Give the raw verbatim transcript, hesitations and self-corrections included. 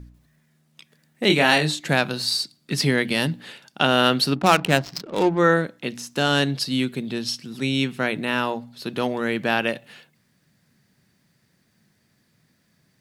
Hey guys, Travis is here again. Um, so the podcast is over, it's done, so you can just leave right now, so don't worry about it.